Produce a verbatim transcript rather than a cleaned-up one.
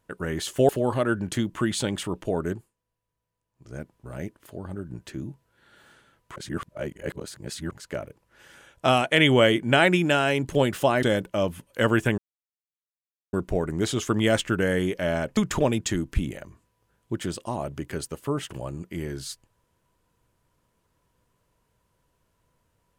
race. Four, four hundred two precincts reported. Is that right? four hundred two? I, I guess you've got it. Uh, anyway, ninety-nine point five percent of everything reporting. This is from yesterday at two twenty-two p.m., which is odd because the first one is